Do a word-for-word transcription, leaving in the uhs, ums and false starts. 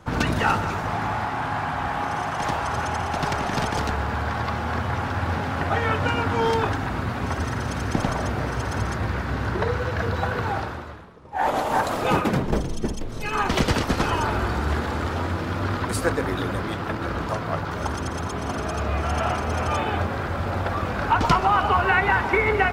استدري لنبيل أن تتطبع التواطؤ لا يأتي إلا